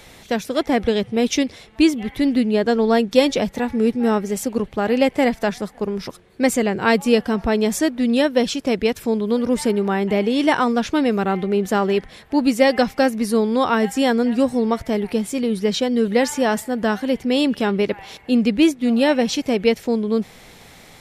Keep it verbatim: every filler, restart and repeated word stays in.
Tərəfdaşlığı təbliğ etmək üçün biz bütün dünyadan olan gənc ətraf mühit mühafizəsi qrupları ilə tərəfdaşlıq qurmuşuq. Məsələn, Idea kompaniyası Dünya Vəhşi Təbiət Fondunun Rusiya nümayəndəliyi ilə anlaşma memorandumu imzalayıb. Bu bizə Qafqaz bizonunu Idea'nın yox olmaq təhlükəsi ilə üzləşən növlər siyahısına daxil etməyə imkan verib. İndi biz Dünya Vəhşi Təbiət Fondunun